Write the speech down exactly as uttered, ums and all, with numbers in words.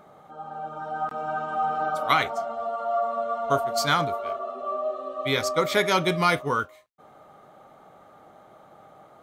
That's right. Perfect sound effect. But yes, go check out Good Mic Work.